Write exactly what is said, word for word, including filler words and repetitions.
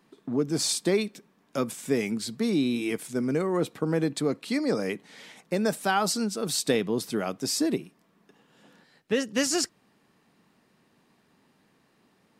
would the state of things be if the manure was permitted to accumulate in the thousands of stables throughout the city? This this is